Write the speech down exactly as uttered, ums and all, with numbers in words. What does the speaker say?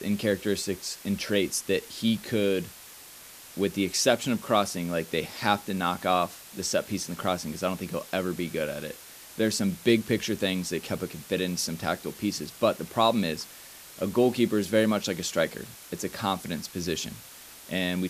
and characteristics and traits that he could, with the exception of crossing, like they have to knock off the set piece in the crossing because I don't think he'll ever be good at it. There's some big picture things that Kepa can fit in some tactical pieces. But the problem is a goalkeeper is very much like a striker. It's a confidence position. And we